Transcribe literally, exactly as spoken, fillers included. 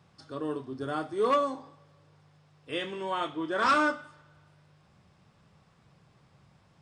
કરોડ ગુજરાતીઓ એમનું આ ગુજરાત